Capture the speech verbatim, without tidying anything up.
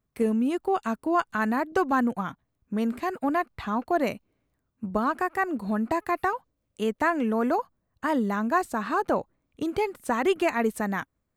ᱠᱟᱹᱢᱤᱭᱟᱹ ᱠᱚ ᱟᱠᱚᱣᱟᱜ ᱟᱱᱟᱴ ᱫᱚ ᱵᱟᱹᱱᱩᱜᱼᱟ, ᱢᱮᱱᱠᱷᱟᱱ ᱚᱱᱟ ᱴᱷᱟᱶ ᱠᱚᱨᱮ ᱵᱟᱸᱠ ᱟᱠᱟᱱ ᱜᱷᱚᱱᱴᱟ ᱠᱟᱴᱟᱣ, ᱮᱛᱟᱜ ᱞᱚᱞᱚ ᱟᱨ ᱞᱟᱸᱜᱟ ᱥᱟᱦᱟᱣ ᱫᱚ ᱤᱧ ᱴᱷᱮᱱ ᱥᱟᱹᱨᱤᱜᱮ ᱟᱹᱲᱤᱥᱟᱱᱟᱜ ᱾